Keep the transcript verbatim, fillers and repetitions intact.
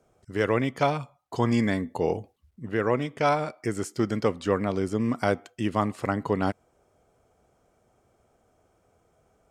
Veronika Koninenko. Veronika is a student of journalism at Ivan Franko.